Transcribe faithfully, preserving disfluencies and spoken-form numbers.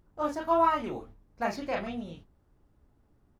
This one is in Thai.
เออฉันก็ว่าอยู่รายชื่อแกไม่มี